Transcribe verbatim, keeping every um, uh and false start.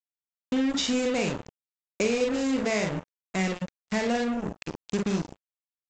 Ying Chi Ling, Amy Wen, and Helen Gibby.